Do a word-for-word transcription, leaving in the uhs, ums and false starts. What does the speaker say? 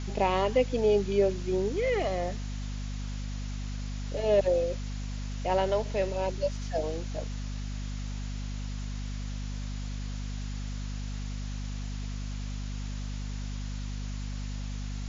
Entrada que nem guiozinha? Ah, ela não foi uma adoção, então.